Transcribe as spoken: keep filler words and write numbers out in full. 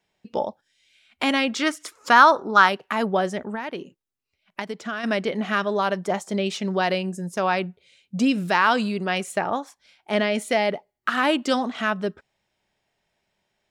people. And I just felt like I wasn't ready. At the time, I didn't have a lot of destination weddings. And so I devalued myself. And I said, I don't have the